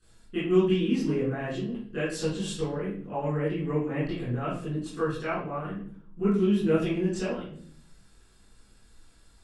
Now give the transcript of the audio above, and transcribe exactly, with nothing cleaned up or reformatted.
It will be easily imagined that such a story, already romantic enough in its first outline, would lose nothing in the telling.